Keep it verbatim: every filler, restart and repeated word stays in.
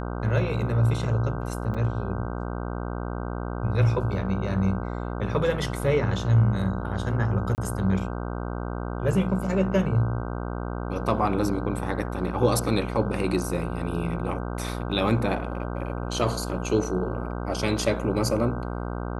من رأيي إن مفيش علاقات بتستمر من غير حب. يعني يعني الحب ده مش كفاية عشان عشان علاقات تستمر، لازم يكون في حاجات تانية. لا طبعا لازم يكون في حاجات تانية. هو أصلا الحب هيجي إزاي؟ يعني لو لو أنت شخص هتشوفه عشان شكله مثلا،